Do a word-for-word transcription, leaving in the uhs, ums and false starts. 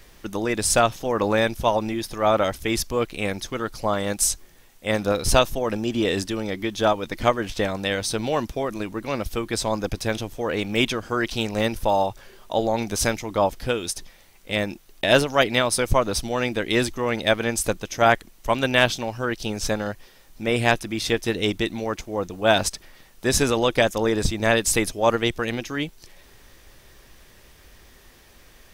for the latest South Florida landfall news throughout our Facebook and Twitter clients. And the South Florida media is doing a good job with the coverage down there. So more importantly, we're going to focus on the potential for a major hurricane landfall along the central Gulf Coast. And as of right now, so far this morning, there is growing evidence that the track from the National Hurricane Center may have to be shifted a bit more toward the west. This is a look at the latest United States water vapor imagery.